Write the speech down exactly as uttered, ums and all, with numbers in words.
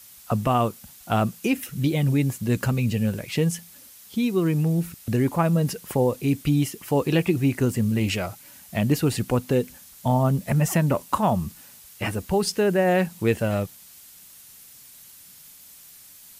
about um, if B N wins the coming general elections, he will remove the requirements for A Ps for electric vehicles in Malaysia. And this was reported on M S N dot com. It has a poster there with a